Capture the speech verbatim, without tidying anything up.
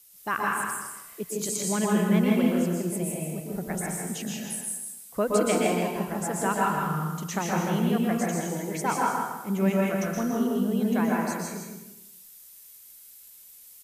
fast. It's just one of the many ways you can save with Progressive Insurance. Quote today at Progressive dot com to try to name your price tool for yourself and join over twenty-eight million drivers